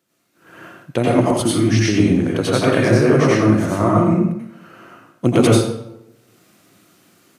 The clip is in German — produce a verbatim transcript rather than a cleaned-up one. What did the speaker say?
dann auch zu ihm stehen wird. Das hatte er selber schon erfahren und das